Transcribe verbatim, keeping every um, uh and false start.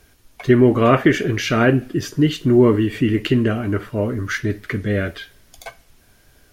Demografisch entscheidend ist nicht nur, wie viele Kinder eine Frau im Schnitt gebärt.